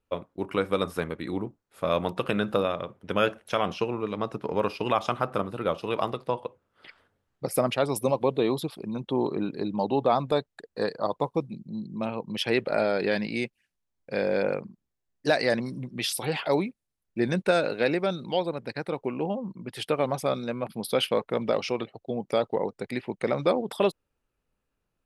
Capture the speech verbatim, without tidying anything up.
ورك لايف بالانس زي ما بيقولوا. فمنطقي ان انت دماغك تتشال عن الشغل لما انت تبقى بره الشغل، عشان حتى لما ترجع الشغل يبقى عندك طاقه. بس انا مش عايز اصدمك برضه يا يوسف، ان انتوا ال- الموضوع ده عندك آه، اعتقد ما مش هيبقى يعني ايه، آه، لا يعني م- مش صحيح قوي. لان انت غالبا معظم الدكاتره كلهم بتشتغل مثلا لما في مستشفى والكلام ده، او شغل الحكومي بتاعك او التكليف والكلام ده، وبتخلص